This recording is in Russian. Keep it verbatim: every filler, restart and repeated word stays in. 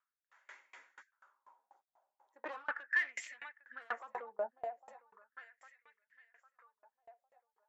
Ты прямо как Алиса, как моя подруга.